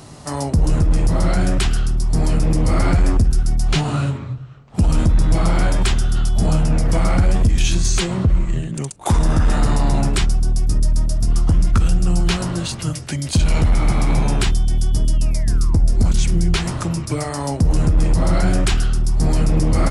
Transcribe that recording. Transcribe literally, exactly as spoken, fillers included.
Oh, one bite, one bite, one, one bite, one bite. You should see me in the crowd. I'm gonna run this nothing child. Watch me make 'em bow. One bite, one bite.